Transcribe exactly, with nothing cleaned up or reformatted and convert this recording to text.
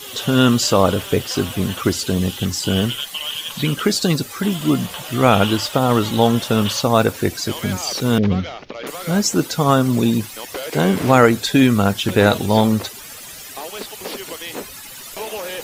term side effects of vincristine are concerned, vincristine's a pretty good drug as far as long-term side effects are concerned. Most of the time we don't worry too much about long-term